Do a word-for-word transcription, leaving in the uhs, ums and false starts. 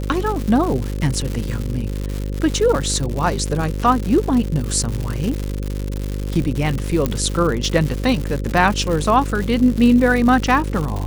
"I don't know," answered the youngling, "but you are so wise that I thought you might know some way." He began to feel discouraged and to think that the bachelor's offer didn't mean very much after all.